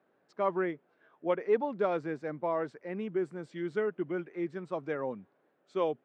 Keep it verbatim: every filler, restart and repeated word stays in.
Discovery, what Able does is empowers any business user to build agents of their own. So